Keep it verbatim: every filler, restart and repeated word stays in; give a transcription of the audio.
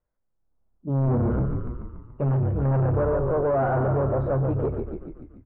Y que me, me recuerda un poco a lo que pasó aquí, que